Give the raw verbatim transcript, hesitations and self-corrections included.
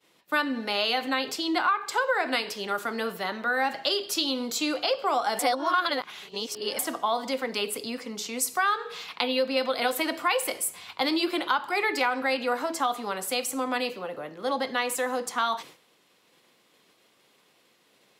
From May of nineteen to October of nineteen, or from November of eighteen to April of list of all the different dates that you can choose from, and you'll be able, it'll say the prices, and then you can upgrade or downgrade your hotel if you want to save some more money, if you want to go in a little bit nicer hotel.